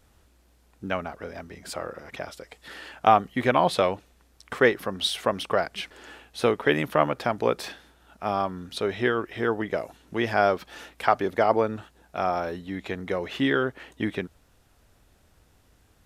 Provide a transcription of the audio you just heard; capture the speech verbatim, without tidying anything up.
No, not really. I'm being sarcastic. Um, you can also create from from scratch. So creating from a template. Um, so here here we go. We have copy of Goblin. Uh, you can go here. You can